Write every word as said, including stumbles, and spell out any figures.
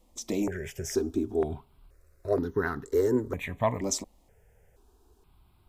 It's dangerous to send people on the ground in, but you're probably less